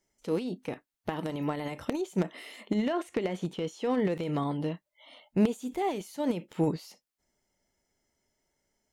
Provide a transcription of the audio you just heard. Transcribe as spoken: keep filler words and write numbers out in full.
stoïque, pardonnez-moi l'anachronisme, lorsque la situation le demande. Mécita est son épouse.